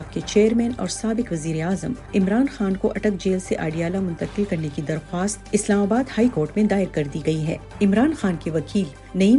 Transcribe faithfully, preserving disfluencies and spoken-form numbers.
के चेयरमैन और साबिक वजीर आजम इमरान खान को अटक जेल से अडियाला मुंतकिल करने की दरख्वास्त इस्लामाबाद हाई कोर्ट में दायर कर दी गई है। इमरान खान के वकील नईम